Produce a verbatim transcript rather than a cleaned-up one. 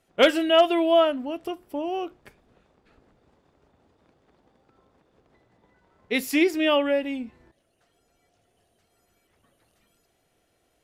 There's another one! What the fuck? It sees me already!